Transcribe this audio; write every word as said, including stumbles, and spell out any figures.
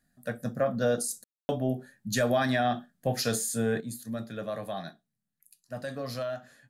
tak naprawdę sposobu działania poprzez instrumenty lewarowane. Dlatego, że